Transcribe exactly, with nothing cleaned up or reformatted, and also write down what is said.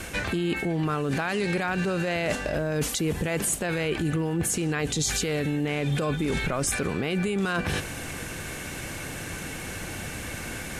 i u malo dalje gradove čije predstave i glumci najčešće ne dobiju prostor u medijima.